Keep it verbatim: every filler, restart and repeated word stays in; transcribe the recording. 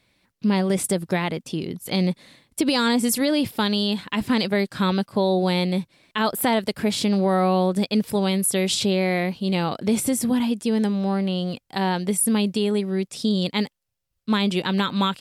my list of gratitudes. And to be honest, it's really funny. I find it very comical when outside of the Christian world, influencers share, you know, this is what I do in the morning. Um, this is my daily routine. And mind you, I'm not mocking